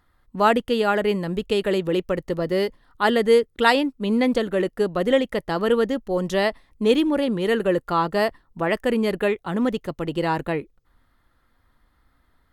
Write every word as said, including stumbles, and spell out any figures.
வாடிக்கையாளரின் நம்பிக்கைகளை வெளிப்படுத்துவது அல்லது கிளையன்ட் மின்னஞ்சல்களுக்கு பதிலளிக்கத் தவறுவது போன்ற நெறிமுறை மீறல்களுக்காக வழக்கறிஞர்கள் அனுமதிக்கப்படுகிறார்கள்.